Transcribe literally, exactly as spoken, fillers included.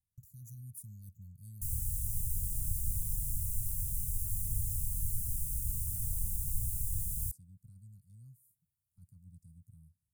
nadchádzajúcom letnom á ó pé v Azerbajdžanskom Baku, ktorý si konzultívne potestuje ešte do Baku ako vedúci výpravy na á ó pé. Aká bude tá výprava?